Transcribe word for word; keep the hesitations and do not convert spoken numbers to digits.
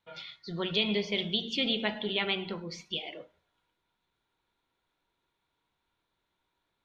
svolgendo servizio di pattugliamento costiero.